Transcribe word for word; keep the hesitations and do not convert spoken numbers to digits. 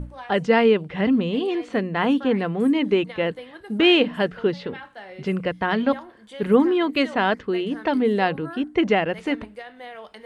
अजायब घर में इन सन्नाई के नमूने देखकर बेहद खुश हूँ, जिनका ताल्लुक रोमियो के साथ हुई तमिलनाडु की तिजारत से था।